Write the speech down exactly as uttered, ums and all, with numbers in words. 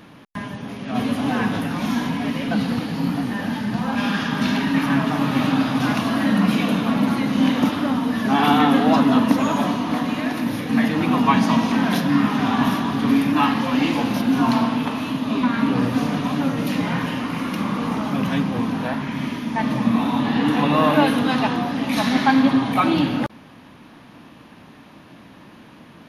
啊，我忘了，睇咗呢個怪獸，仲壓埋呢個。有睇過嘅？好咯。咁嘅燈燈。